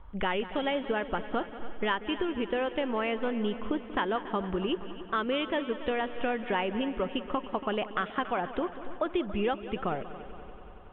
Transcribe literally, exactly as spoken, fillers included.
গাড়ী চলাই যোৱাৰ পাছত ৰাতিটোৰ ভিতৰতে মই এজন নিখোজ চালক হ'ম বুলি আমেৰিকা যুক্তৰাষ্ট্ৰৰ ড্ৰাইভিং প্ৰশিক্ষকসকলে আশা কৰাটো অতি বিৰক্তিকৰ।